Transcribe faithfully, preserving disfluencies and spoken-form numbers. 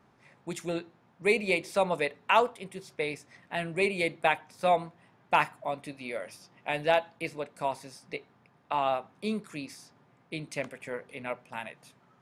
which will radiate some of it out into space and radiate back some back onto the Earth. And that is what causes the uh, increase in temperature in our planet.